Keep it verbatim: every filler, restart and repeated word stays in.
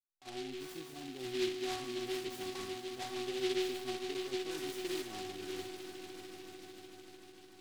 آموزش زندگی و حمایت کنید و همراه